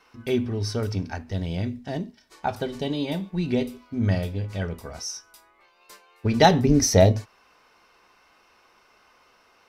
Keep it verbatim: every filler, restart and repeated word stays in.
April thirteenth at ten A M and after ten A M we get Meg Heracross. With that being said,